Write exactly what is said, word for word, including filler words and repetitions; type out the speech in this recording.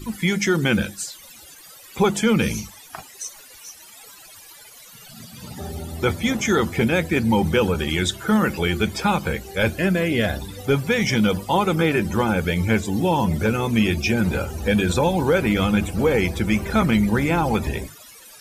Future minutes. Platooning. The future of connected mobility is currently the topic at M A N. The vision of automated driving has long been on the agenda and is already on its way to becoming reality.